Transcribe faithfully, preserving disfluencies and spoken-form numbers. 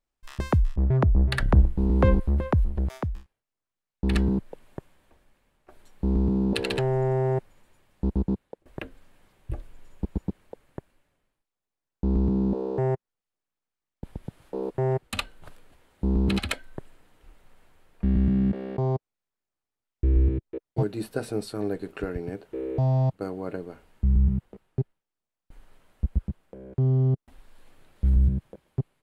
Or this doesn't sound like a clarinet, but whatever.